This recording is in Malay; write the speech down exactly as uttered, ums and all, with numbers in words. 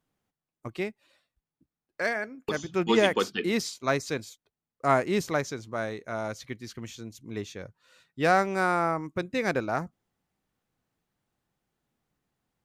Okay, and Capital D X is licensed, uh, is licensed by uh, Securities Commission Malaysia. Yang um, penting adalah